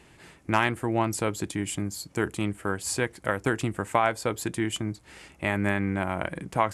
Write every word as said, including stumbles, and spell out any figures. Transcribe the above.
nine for one substitutions, thirteen for six or thirteen for five substitutions, and then uh, it talks